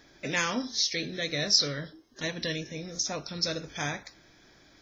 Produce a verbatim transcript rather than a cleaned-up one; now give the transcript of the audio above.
And now, straightened, I guess, or I haven't done anything. That's how it comes out of the pack.